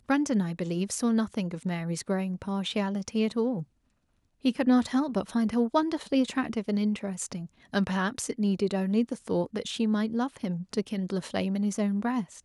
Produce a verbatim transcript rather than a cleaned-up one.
Brandon, I believe, saw nothing of Mary's growing partiality at all. He could not help but find her wonderfully attractive and interesting, and perhaps it needed only the thought that she might love him to kindle a flame in his own breast.